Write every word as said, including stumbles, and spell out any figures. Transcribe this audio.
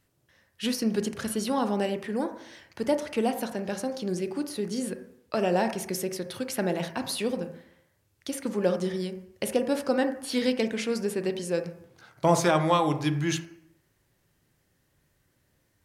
Juste une petite précision avant d'aller plus loin, peut-être que là, certaines personnes qui nous écoutent se disent « Oh là là, qu'est-ce que c'est que ce truc, ça m'a l'air absurde ». Qu'est-ce que vous leur diriez ? Est-ce qu'elles peuvent quand même tirer quelque chose de cet épisode ? Pensez à moi au début, je